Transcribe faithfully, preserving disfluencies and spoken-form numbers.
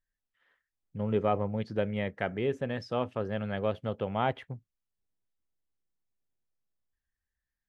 não levava muito da minha cabeça, né? Só fazendo o negócio no automático.